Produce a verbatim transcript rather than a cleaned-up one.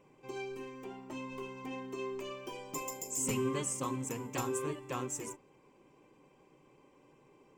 Sing the songs and dance the dances.